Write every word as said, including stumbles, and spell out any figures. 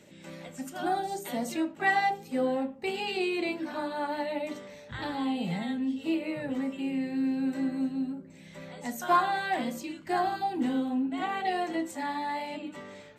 As close as your breath, your beating heart, I am here with you. As far as you go, no matter the time,